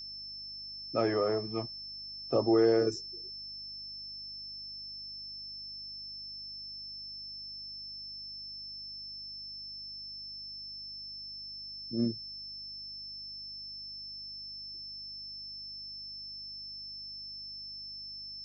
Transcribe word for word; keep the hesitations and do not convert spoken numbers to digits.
ايوه ايوه بالظبط. طب و مم.